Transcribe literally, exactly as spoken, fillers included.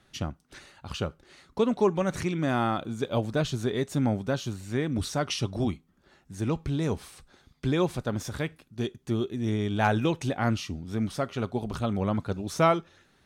שם. עכשיו, קודם כל בוא נתחיל מהעובדה שזה עצם העובדה שזה מושג שגוי. זה לא פלייאוף. פלייאוף אתה משחק לעלות לאנשהו. זה מושג שלקוח בכלל מעולם הכדורסל.